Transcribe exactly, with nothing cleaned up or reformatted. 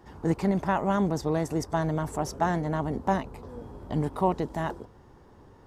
With the Kinning Park Ramblers, well, Leslie's band and my first band, and I went back and recorded that.